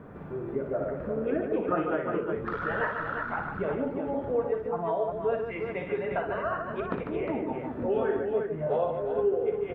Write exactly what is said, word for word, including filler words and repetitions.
と書いてあるんですよ。いや、よくもこれで様を増やしてしてくれたな。おいおい、あ、そう。